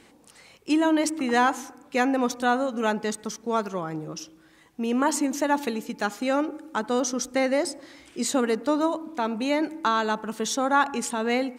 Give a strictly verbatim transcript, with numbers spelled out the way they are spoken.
y la honestidad que han demostrado durante estos cuatro años. Mi más sincera felicitación a todos ustedes y, sobre todo, también a la profesora Isabel